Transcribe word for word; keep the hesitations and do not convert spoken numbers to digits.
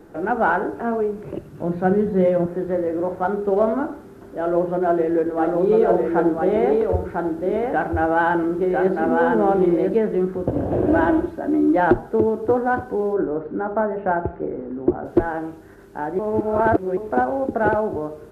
Carnaval. Ah oui. On s'amusait, on faisait des gros fantômes. Et alors on allait le noyer, on, on chantait, on chantait. Carnaval, carnaval, in futuro, sanigliato, tollapo, lo snappa de chat che lo alzan. Adiós, prau, prau.